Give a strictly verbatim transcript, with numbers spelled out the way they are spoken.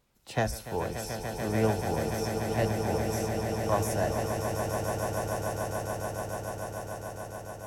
Chest voice, real voice, head voice, falsetto.